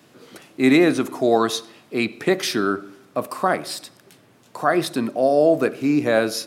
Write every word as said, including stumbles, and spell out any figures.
It is, of course, a picture of Christ. Christ and all that he has